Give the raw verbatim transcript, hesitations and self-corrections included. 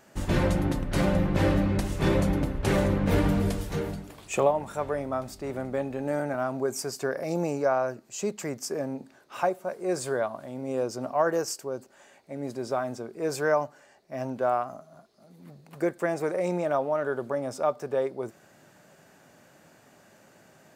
Shalom Chavrim, I'm Stephen Ben-Danoon, and I'm with Sister Amy uh, Sheetreats in Haifa, Israel. Amy is an artist with Amy's Designs of Israel, and uh, good friends with Amy, and I wanted her to bring us up to date with